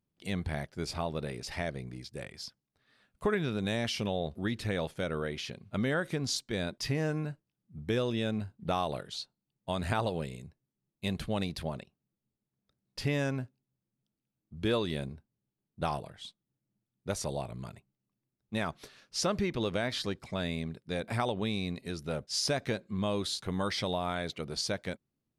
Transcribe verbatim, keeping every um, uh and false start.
impact this holiday is having these days. According to the National Retail Federation, Americans spent ten billion dollars on Halloween in twenty twenty. ten billion dollars. That's a lot of money. Now, some people have actually claimed that Halloween is the second most commercialized or the second